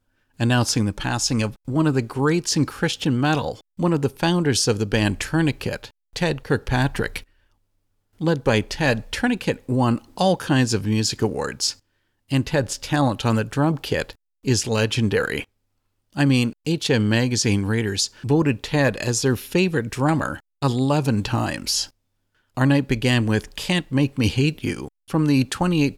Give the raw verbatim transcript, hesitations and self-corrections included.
announcing the passing of one of the greats in Christian metal, one of the founders of the band Tourniquet, Ted Kirkpatrick. Led by Ted, Tourniquet won all kinds of music awards, and Ted's talent on the drum kit is legendary. I mean, H M Magazine readers voted Ted as their favorite drummer eleven times. Our night began with Can't Make Me Hate You from the twenty